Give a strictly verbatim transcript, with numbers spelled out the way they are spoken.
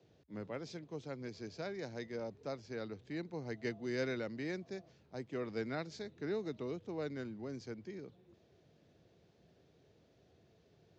Me parecen cosas necesarias, hay que adaptarse a los tiempos, hay que cuidar el ambiente, hay que ordenarse. Creo que todo esto va en el buen sentido.